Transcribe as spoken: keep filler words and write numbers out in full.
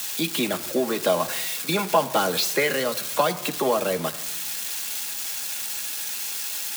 ikinä kuvitella. Vimpan päälle stereot, kaikki tuoreimmat